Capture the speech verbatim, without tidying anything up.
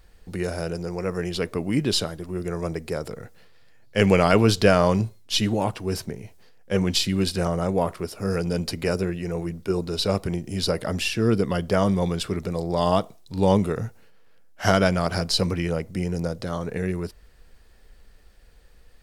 be ahead and then whatever. And he's like, but we decided we were going to run together. And when I was down, she walked with me. And when she was down, I walked with her. And then together, you know, we'd build this up. And he, he's like, I'm sure that my down moments would have been a lot longer had I not had somebody like being in that down area with